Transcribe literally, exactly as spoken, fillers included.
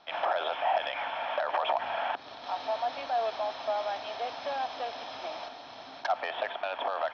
Present heading Air Force One. Affirmative, I will confirm an ejector after six minutes. Copy, six minutes for